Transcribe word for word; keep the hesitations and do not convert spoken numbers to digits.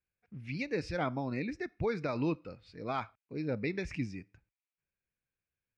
vinha descer a mão neles depois da luta, sei lá, coisa bem esquisita.